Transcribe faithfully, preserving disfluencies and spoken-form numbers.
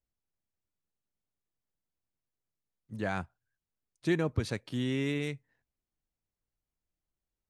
Ya. Sí, no, pues aquí.